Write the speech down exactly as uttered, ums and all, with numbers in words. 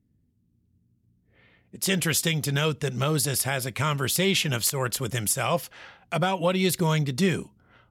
It's interesting to note that Moses has a conversation of sorts with himself about what he is going to do.